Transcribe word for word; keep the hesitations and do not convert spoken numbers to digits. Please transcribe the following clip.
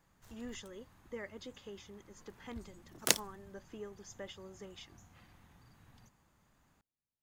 Usually, their education is dependent upon the field of specialization.